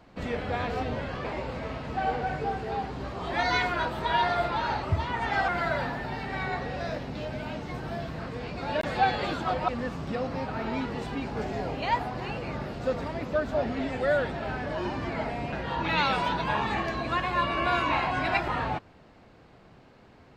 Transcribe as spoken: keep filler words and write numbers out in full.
In this gilded, I need to speak with you. Yes, please. So tell me first of all, who you're wearing. No, you want to have a moment.